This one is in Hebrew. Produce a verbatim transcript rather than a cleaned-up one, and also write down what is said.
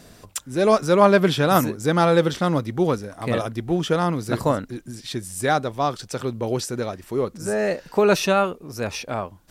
זה לא, זה לא הלבל שלנו, זה, זה מעל הלבל שלנו, הדיבור הזה, כן. אבל הדיבור שלנו, זה, נכון. שזה הדבר שצריך להיות בראש סדר העדיפויות. זה, כל השאר זה השאר.